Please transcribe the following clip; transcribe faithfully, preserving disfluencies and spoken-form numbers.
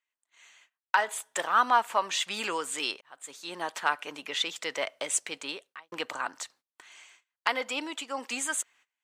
Als Drama vom Schwielowsee hat sich jener Tag in die Geschichte der S P D eingebrannt. Eine Demütigung dieses